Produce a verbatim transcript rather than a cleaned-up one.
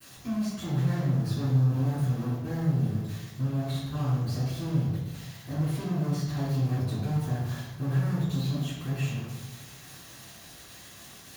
These two hands were on the level of belly, the lost palms adhered, and the fingers tightly held together were held to such pressure.